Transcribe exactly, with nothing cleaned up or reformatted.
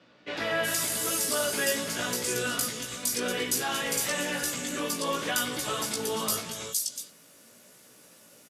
Em ước mơ bên dòng đường, gửi lại em nụ ngô đắng vào mùa.